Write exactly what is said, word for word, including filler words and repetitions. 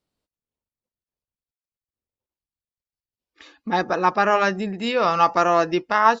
Ma è- la parola di Dio è una parola di pace.